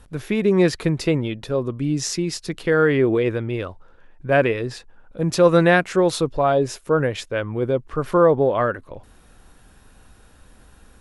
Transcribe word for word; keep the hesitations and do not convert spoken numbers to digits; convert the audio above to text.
The feeding is continued till the bees cease to carry away the meal, that is, until the natural supplies furnish them with a preferable article.